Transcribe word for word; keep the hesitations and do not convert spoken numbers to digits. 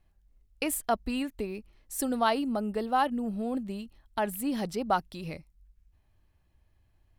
ਇਸ ਅਪੀਲ ਤੇ ਸੁਣਵਾਈ ਮੰਗਲਵਾਰ ਨੂੰ ਹੋਣ ਦੀ ਅਰਜ਼ੀ ਹਜੇ ਬਾਕੀ ਹੈ।